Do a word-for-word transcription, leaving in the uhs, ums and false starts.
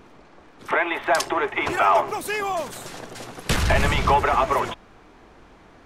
Friendly SAM turret inbound. Enemy Cobra approach.